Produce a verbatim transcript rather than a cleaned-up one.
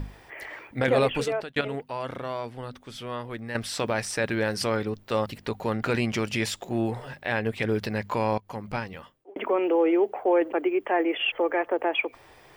Megalapozott a gyanú arra vonatkozóan, hogy nem szabályszerűen zajlott a TikTokon Călin Georgescu elnökjelöltének a kampánya? Úgy gondoljuk, hogy a digitális szolgáltatások